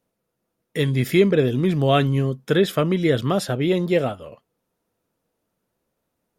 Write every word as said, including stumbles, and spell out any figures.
En diciembre del mismo año, tres familias más habían llegado.